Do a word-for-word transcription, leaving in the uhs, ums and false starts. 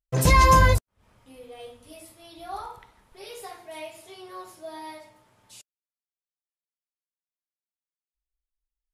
Do you like this video? Please subscribe Sreenu's World.